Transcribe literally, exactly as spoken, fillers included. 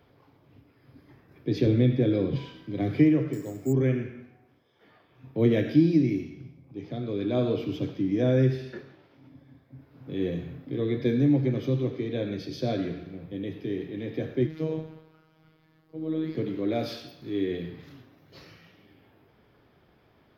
especialmente a los granjeros que concurren hoy aquí, dejando de lado sus actividades, eh, pero que entendemos que nosotros que era necesario, ¿no?, en, este, en este aspecto. Como lo dijo Nicolás, eh,